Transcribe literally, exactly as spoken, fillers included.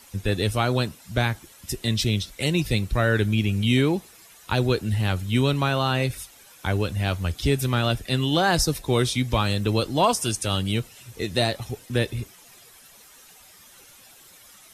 that if I went back to, and changed anything prior to meeting you, I wouldn't have you in my life. I wouldn't have my kids in my life, unless, of course, you buy into what Lost is telling you, that that